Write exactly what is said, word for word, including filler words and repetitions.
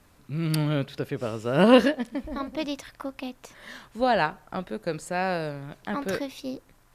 Mmh, tout à fait par hasard. Un peu des trucs coquettes. Voilà, un peu comme ça. Euh, un Entre peu... filles.